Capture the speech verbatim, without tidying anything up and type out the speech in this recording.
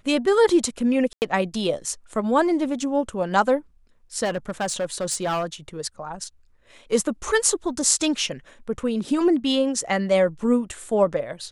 The ability to communicate ideas from one individual to another, said a professor of sociology to his class, is the principal distinction between human beings and their brute forebears.